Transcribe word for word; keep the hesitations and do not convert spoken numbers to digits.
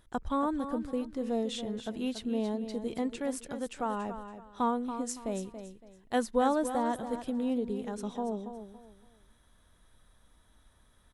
Upon the complete devotion of each man to the interest of the tribe hung his fate, as well as that of the community as a whole.